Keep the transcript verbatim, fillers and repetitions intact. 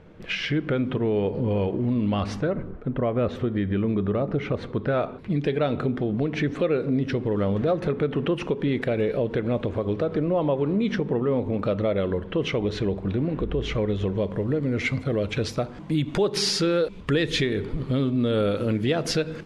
și pentru uh, un master, pentru a avea studii de lungă durată și a se putea integra în câmpul muncii fără nicio problemă. De altfel, pentru toți copiii care au terminat o facultate, nu am avut nicio problemă cu încadrarea lor. Toți și-au găsit locuri de muncă, toți și-au rezolvat problemele și în felul acesta îi pot să plece în, în viață